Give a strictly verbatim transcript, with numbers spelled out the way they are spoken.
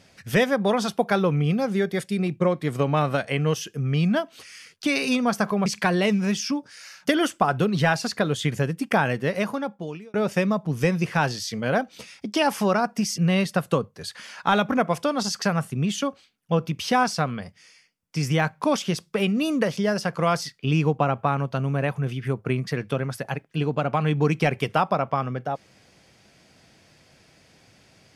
Βέβαια μπορώ να σας πω καλό μήνα, διότι αυτή είναι η πρώτη εβδομάδα ενός μήνα και είμαστε ακόμα στις καλένδες σου. Τέλος πάντων, γεια σας, καλώς ήρθατε, τι κάνετε? Έχω ένα πολύ ωραίο θέμα που δεν διχάζει σήμερα και αφορά τις νέες ταυτότητες. Αλλά πριν από αυτό να σας ξαναθυμίσω ότι πιάσαμε τις διακόσιες πενήντα χιλιάδες ακροάσεις, λίγο παραπάνω, τα νούμερα έχουν βγει πιο πριν, ξέρετε τώρα είμαστε λίγο παραπάνω ή μπορεί και αρκετά παραπάνω μετά